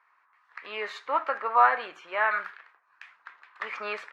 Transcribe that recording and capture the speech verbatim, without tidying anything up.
И что-то говорить. Я их не использую.